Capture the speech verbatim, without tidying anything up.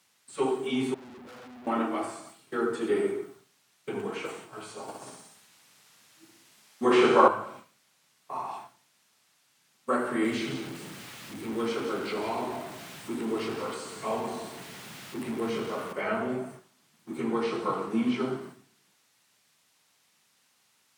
so easily one of us here today can worship ourselves. Worship our uh, recreation. We can worship our job. We can worship our spouse. We can worship our family. We can worship our leisure.